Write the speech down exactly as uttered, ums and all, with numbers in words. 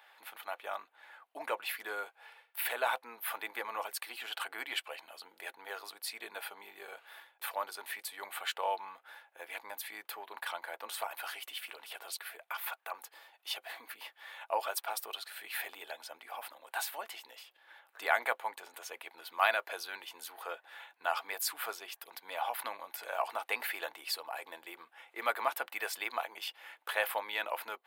in fünfeinhalb Jahren unglaublich viele Fälle hatten, von denen wir immer nur als griechische Tragödie sprechen. Also wir hatten mehrere Suizide in der Familie, Freunde sind viel zu jung verstorben, wir hatten ganz viel Tod und Krankheit und es war einfach richtig viel und ich hatte das Gefühl, ach verdammt, ich habe irgendwie auch als Pastor das Gefühl, ich verliere langsam die Hoffnung und das wollte ich nicht. Die Ankerpunkte sind das Ergebnis meiner persönlichen Suche nach mehr Zuversicht und mehr Hoffnung und äh, auch nach Denkfehlern, die ich so im eigenen Leben immer gemacht habe, die das Leben eigentlich präformieren auf eine